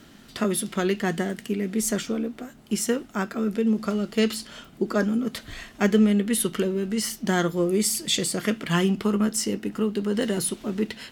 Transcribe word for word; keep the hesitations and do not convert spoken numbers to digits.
თავისუფალი გადაადგილების საშუალება, ისევ აკავებენ მოქალაქეებს უკანონოდ ადამიანების უფლებების დარღვევის შესახებ რა ინფორმაციები გროვდება და რას უყვებით